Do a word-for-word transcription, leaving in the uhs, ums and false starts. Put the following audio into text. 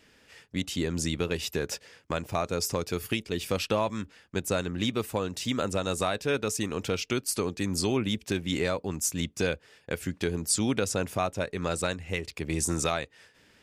Wie T M Z berichtet. Mein Vater ist heute friedlich verstorben, mit seinem liebevollen Team an seiner Seite, das ihn unterstützte und ihn so liebte, wie er uns liebte. Er fügte hinzu, dass sein Vater immer sein Held gewesen sei.